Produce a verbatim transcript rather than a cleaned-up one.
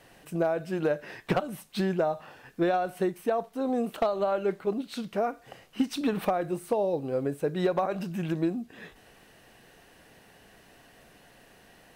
tinerciyle, gaspçıyla veya seks yaptığım insanlarla konuşurken hiçbir faydası olmuyor. Mesela bir yabancı dilimin